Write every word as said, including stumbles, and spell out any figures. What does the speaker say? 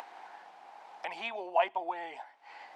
and he will wipe away